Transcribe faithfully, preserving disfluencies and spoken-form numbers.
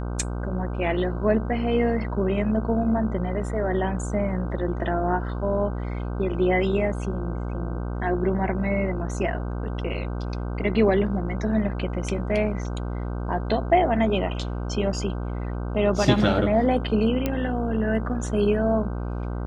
como que a los golpes he ido descubriendo cómo mantener ese balance entre el trabajo y el día a día sin, sin abrumarme demasiado, porque creo que igual los momentos en los que te sientes a tope van a llegar, sí o sí, pero para Sí, claro. mantener el equilibrio lo, lo he conseguido